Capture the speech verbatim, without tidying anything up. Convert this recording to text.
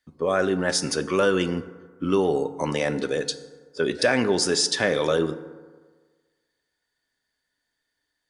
bioluminescence, a glowing lure on the end of it. So it dangles this tail over